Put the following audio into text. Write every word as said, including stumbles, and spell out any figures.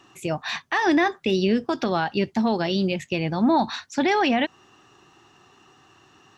ですよ。合うなっていうことは言った方がいいんですけれども、それをやる